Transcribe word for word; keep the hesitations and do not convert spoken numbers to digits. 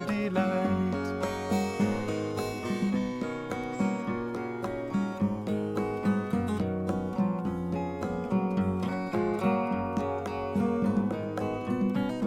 delight.